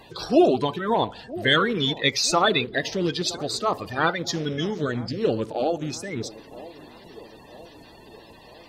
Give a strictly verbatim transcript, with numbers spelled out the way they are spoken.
Cool, don't get me wrong. Very neat, exciting, extra logistical stuff of having to maneuver and deal with all these things.